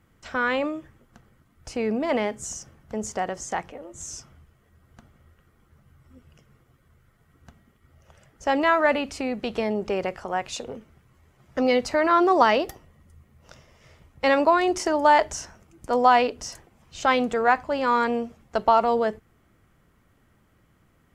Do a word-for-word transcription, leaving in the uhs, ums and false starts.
time to minutes instead of seconds. So I'm now ready to begin data collection. I'm going to turn on the light, and I'm going to let the light shine directly on the bottle with